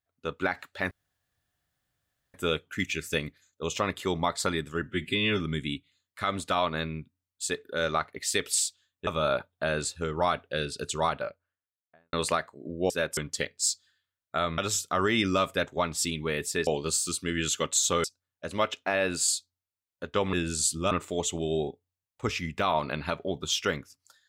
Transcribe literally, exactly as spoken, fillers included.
the Black Panther creature thing that was trying to kill Mike Sully at the very beginning of the movie comes down and uh, like accepts her as her ride as its rider. And I was like, what's that so intense? Um, I just I really love that one scene where it says, "Oh, this this movie just got so as much as a Dominus London Force will push you down and have all the strength.